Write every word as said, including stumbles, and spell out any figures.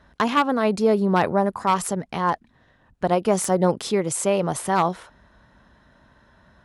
I have an idea you might run across him at, but I guess I don't care to say myself.